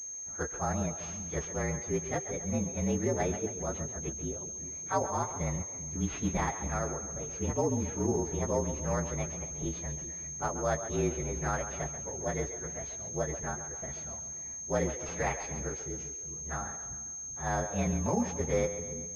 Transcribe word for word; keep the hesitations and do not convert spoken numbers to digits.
Her clients just learned to accept it, and, and they realized it wasn't a big deal. How often do we see that in our workplace? We have all these rules, we have all these norms and expectations about what is and is not acceptable, what is professional, what is not professional, what is distraction versus not. Uh, and most of it